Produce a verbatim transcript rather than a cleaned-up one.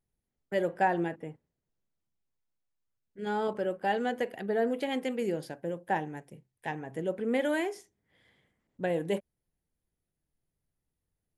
Pero cálmate. No, pero cálmate. Pero hay mucha gente envidiosa, pero cálmate, cálmate. Lo primero es, bueno,